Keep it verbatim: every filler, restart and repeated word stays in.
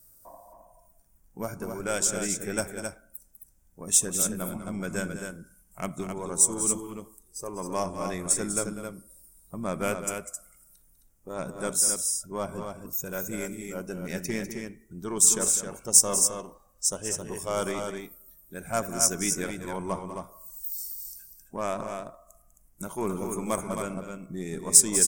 وحده لا شريك له، وأشهد أن محمدا عبده ورسوله صلى الله عليه وسلم. أما بعد، فالدرس الواحد والثلاثين بعد المئتين من دروس شرح مختصر صحيح البخاري للحافظ الزبيدي رحمه الله. ونقول لكم مرحبا بوصية